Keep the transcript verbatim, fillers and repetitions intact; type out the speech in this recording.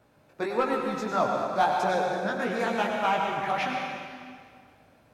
But he wanted you to know that, uh, remember he had that bad concussion?